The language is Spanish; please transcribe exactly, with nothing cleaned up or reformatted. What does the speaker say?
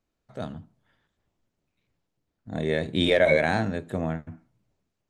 ¿no? Ah, ya. Y era grande, qué bueno.